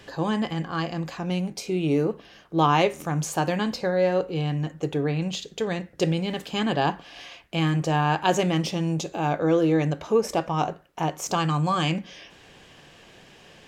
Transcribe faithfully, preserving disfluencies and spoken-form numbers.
Cohen, and I am coming to you live from Southern Ontario in the deranged Dominion of Canada. And uh, as I mentioned uh, earlier in the post up at Stein Online,